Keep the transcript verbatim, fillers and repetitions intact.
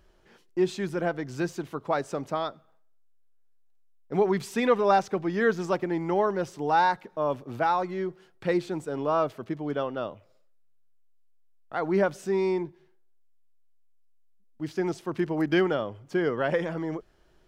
issues that have existed for quite some time. And what we've seen over the last couple of years is like an enormous lack of value, patience, and love for people we don't know. All right, we have seen, we've seen this for people we do know too, right? I mean,